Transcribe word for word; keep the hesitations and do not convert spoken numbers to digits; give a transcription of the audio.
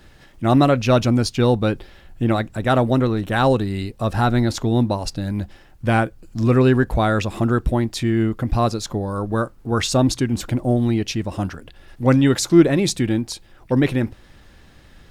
You know, I'm not a judge on this, Jill, but, you know, I, I got to wonder the legality of having a school in Boston that literally requires a one hundred point two composite score where, where some students can only achieve one hundred. When you exclude any student or make it imp-